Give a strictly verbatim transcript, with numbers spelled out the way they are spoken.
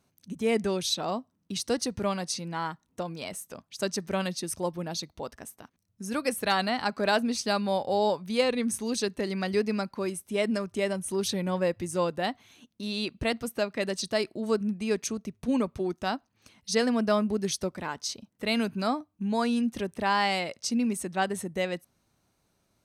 gdje je došao i što će pronaći na tom mjestu, što će pronaći u sklopu našeg podcasta. S druge strane, ako razmišljamo o vjernim slušateljima, ljudima koji iz tjedna u tjedan slušaju nove epizode i pretpostavka je da će taj uvodni dio čuti puno puta, želimo da on bude što kraći. Trenutno, moj intro traje, čini mi se, dvadeset devet